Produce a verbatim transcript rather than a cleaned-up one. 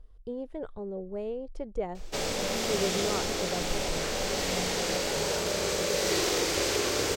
Even on the way to death, he would not give up.